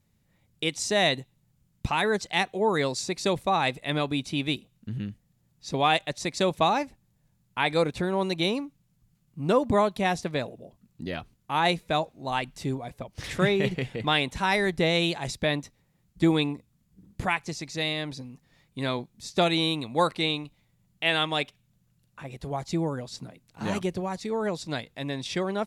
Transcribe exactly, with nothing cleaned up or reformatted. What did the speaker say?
it said Pirates at Orioles, six oh five, M L B T V. Mm-hmm. So I at six oh five, I go to turn on the game, no broadcast available. Yeah. I felt lied to. I felt betrayed. My entire day I spent doing practice exams and, you know, studying and working. And I'm like, I get to watch the Orioles tonight. Yeah. I get to watch the Orioles tonight. And then sure enough,